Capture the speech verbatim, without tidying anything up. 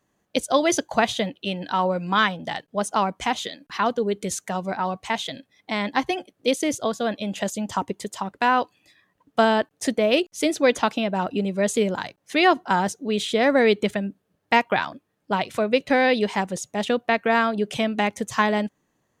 It's always a question in our mind that what's our passion? How do we discover our passion? And I think this is also an interesting topic to talk about. But today, since we're talking about university life, three of us, we share very different background. Like for Victor, you have a special background. You came back to Thailand